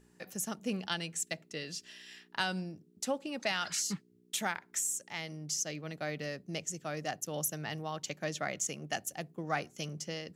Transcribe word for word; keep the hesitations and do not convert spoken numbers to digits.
for something unexpected. Um, talking about tracks, and so you want to go to Mexico, that's awesome. And while Checo's racing, that's a great thing to